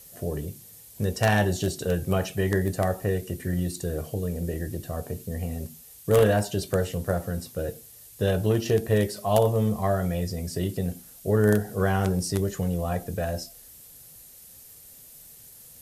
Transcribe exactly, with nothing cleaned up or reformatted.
forty. And the T A D is just a much bigger guitar pick if you're used to holding a bigger guitar pick in your hand. Really, that's just personal preference, but the Blue Chip picks, all of them are amazing. So you can order around and see which one you like the best.